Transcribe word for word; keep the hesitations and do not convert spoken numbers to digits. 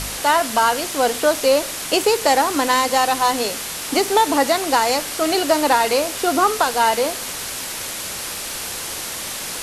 लगातार बाईस वर्षों से इसी तरह मनाया जा रहा है, जिसमें भजन गायक सुनील गंगराड़े, शुभम पगारे,